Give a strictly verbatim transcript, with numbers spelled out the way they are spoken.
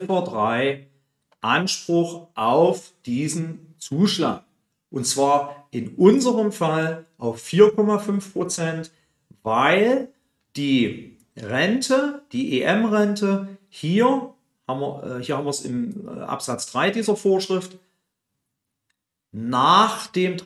vor drei Anspruch auf diesen Zuschlag. Und zwar in unserem Fall auf vier Komma fünf Prozent, weil die Rente, die E M-Rente, hier haben wir, hier haben wir es im Absatz drei dieser Vorschrift, nach dem